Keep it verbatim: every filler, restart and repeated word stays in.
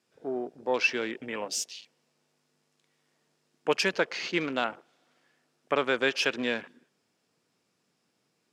u Božjoj milosti. Početak himna prve večernje